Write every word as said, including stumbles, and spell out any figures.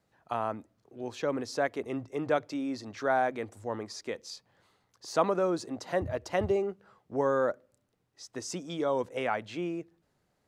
Um, we'll show them in a second, in, inductees and drag and performing skits. Some of those intent, attending were the C E O of A I G,